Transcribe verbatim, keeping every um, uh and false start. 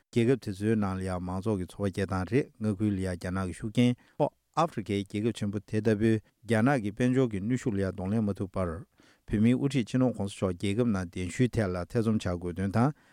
계급 제주의 난리아 망조기 초계단리 ng을리아 자나기 슈긴 어 아프리카 계급 전부 대답이 자나기 변조기 뉴슐리아 동네 모두 바르 비미 우치 진호 공수처 계급나 된슈텔라 태좀 자고 된다